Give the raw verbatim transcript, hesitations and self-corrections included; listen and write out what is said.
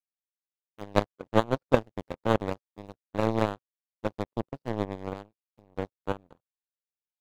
En las rondas clasificatorias, en los play-offs, los equipos se dividieron en dos bandos.